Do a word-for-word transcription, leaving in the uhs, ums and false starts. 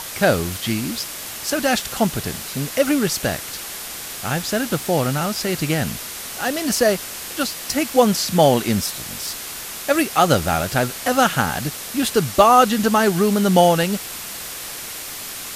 Cove, Jeeves. So dashed competent in every respect. I've said it before, and I'll say it again. I mean to say, just take one small instance. Every other valet I've ever had used to barge into my room in the morning,